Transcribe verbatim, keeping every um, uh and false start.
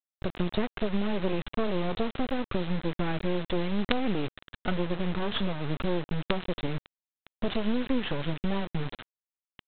The protective northerly folly are just what our present society is doing daily, under the compulsion of a supposed necessity, which is nothing short of madness.